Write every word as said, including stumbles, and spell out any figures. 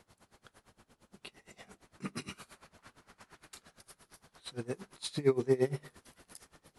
Okay. So that's still there.